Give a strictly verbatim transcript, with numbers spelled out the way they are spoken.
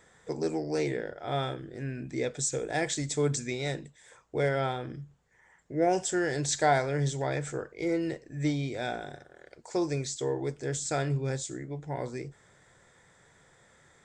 a little later um, in the episode, actually towards the end, where um, Walter and Skylar, his wife, are in the uh, clothing store with their son who has cerebral palsy.